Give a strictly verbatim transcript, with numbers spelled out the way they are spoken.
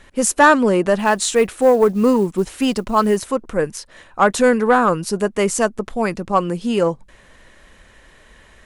His family that had straightforward moved with feet upon his footprints are turned round so that they set the point upon the heel.